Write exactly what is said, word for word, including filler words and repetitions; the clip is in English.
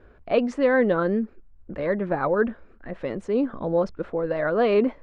Eggs there are none. They are devoured, I fancy, almost before they are laid,